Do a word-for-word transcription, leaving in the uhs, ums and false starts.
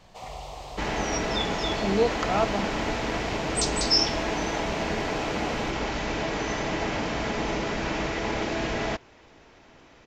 Лук краба.